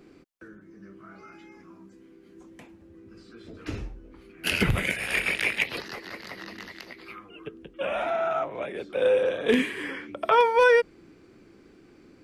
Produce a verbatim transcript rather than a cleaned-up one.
in their biological home. The system can oh my god. Oh my god.